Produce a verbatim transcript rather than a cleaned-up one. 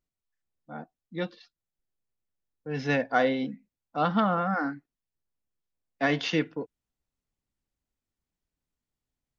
Ah, e outros, pois é, aí, aham, aí tipo,